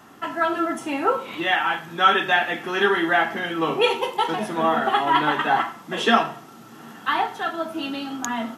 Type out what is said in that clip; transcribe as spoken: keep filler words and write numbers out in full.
Girl number two? Yeah, I've noted that a glittery raccoon look for tomorrow. I'll note that. Michelle? I have trouble taming my